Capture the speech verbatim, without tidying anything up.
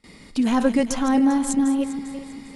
Did you have a good time last night?